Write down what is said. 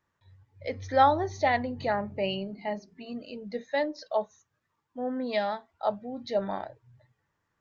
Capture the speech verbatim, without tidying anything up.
Its longest-standing campaign has been in defense of Mumia Abu-Jamal.